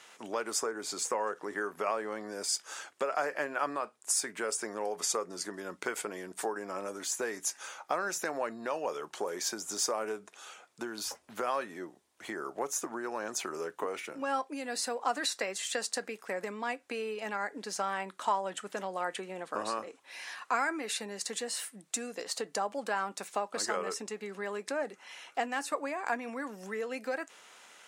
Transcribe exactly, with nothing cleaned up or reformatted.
legislators historically here valuing this. But I, and I'm not suggesting that all of a sudden there's going to be an epiphany in forty-nine other states. I don't understand why no other place has decided there's value here. What's the real answer to that question? Well, you know, so other states, just to be clear, there might be an art and design college within a larger university. Uh-huh. Our mission is to just do this, to double down, to focus on this, it. and to be really good. And that's what we are. I mean, we're really good at